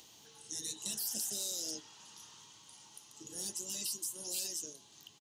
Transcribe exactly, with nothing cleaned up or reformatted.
and it gets the foul. Congratulations for Elijah.